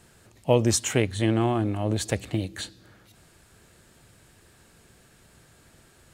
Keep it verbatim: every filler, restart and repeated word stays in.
all these tricks, you know, and all these techniques.